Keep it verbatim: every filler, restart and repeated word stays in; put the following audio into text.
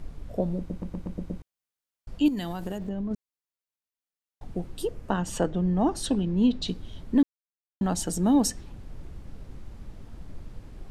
como e não agradamos. O que passa do nosso limite não está em nossas mãos